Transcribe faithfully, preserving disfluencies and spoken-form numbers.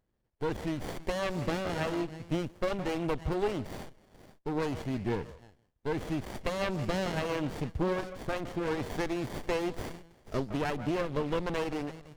Does she stand by defunding the police the way she did? Does she stand by and support sanctuary cities, states, uh, the idea of eliminating